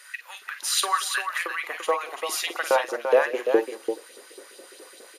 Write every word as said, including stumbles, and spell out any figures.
Open source memory control can be synchronized and dynamic.